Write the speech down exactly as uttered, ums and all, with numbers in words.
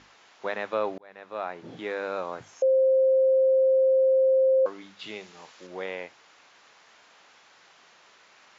whenever whenever I hear or see origin of where